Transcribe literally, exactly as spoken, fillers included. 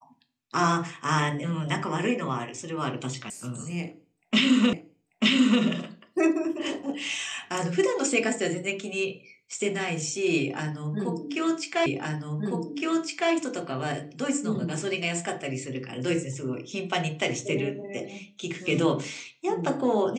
ああ、あーうん、なんか悪いのはある。それはある、確かに。うん。ね。あの、普段の生活では全然気にしてないし、あの、国うん。境近い、あの、国うん。境近い人とかは、ドイツの方がガうん。ソリンが安かったりするから、ドイツにすごい頻繁に行ったりしえてるってえ聞くけど、うん。やっうん。ぱこう